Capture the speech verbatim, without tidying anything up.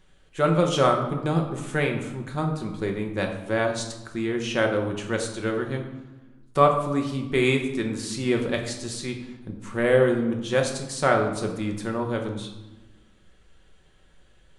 Jean Valjean could not refrain from contemplating that vast, clear shadow which rested over him. Thoughtfully he bathed in the sea of ecstasy and prayer in the majestic silence of the eternal heavens.